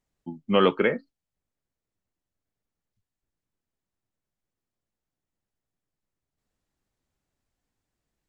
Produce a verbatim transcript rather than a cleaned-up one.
¿No lo crees?